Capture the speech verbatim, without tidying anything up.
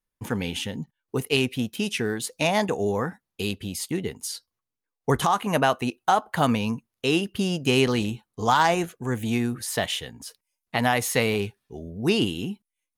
information with A P teachers and or A P students. We're talking about the upcoming A P Daily live review sessions. And I say we